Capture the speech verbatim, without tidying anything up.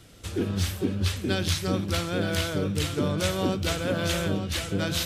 نشناختمه به جان مادره.